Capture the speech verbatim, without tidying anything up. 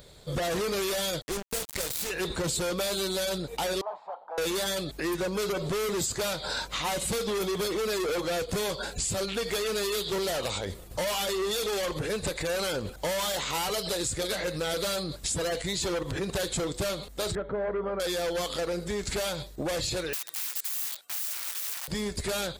baahinayaa in dadka shicibka Somaliland ay la shaqeeyaan ciidamada booliska xaafad waliba inay ogaato saldhigga inay iyagu leedahay oo ay iyagu warbixinta keenaan oo ay xaaladda iskaga xidhnaadaan saraakiisha warbixinta joogta dadka ka hor imanaya waa qarandiidka waa sharci diidka